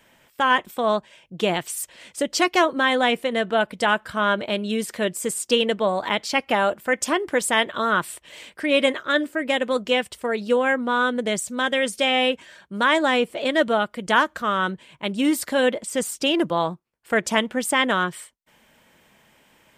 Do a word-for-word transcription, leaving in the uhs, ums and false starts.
thoughtful gifts. So check out my life in a book dot com and use code SUSTAINABLE at checkout for ten percent off. Create an unforgettable gift for your mom this Mother's Day. my life in a book dot com and use code SUSTAINABLE for ten percent off.